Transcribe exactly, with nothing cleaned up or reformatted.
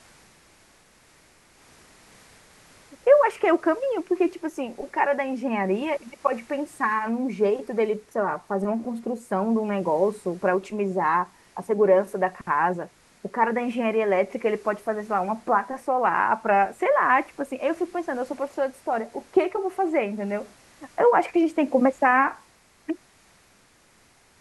Eu acho que é o caminho, porque, tipo assim, o cara da engenharia, ele pode pensar num jeito dele, sei lá, fazer uma construção de um negócio para otimizar a segurança da casa. O cara da engenharia elétrica, ele pode fazer, sei lá, uma placa solar para, sei lá, tipo assim, eu fico pensando, eu sou professora de história, o que que eu vou fazer, entendeu? Eu acho que a gente tem que começar.